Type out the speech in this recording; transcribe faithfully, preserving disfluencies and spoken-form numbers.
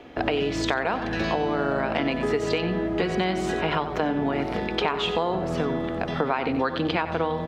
A startup or an existing business, I help them with cash flow, so providing working capital.